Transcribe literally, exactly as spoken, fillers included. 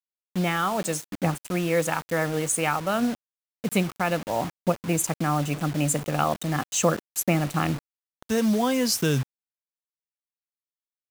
now, which is now three years after I released the album, it's incredible what these technology companies have developed in that short span of time. Then why is the